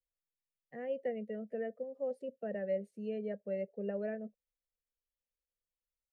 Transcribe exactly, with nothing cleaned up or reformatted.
Ah, y también tenemos que hablar con Josie para ver si ella puede colaborarnos.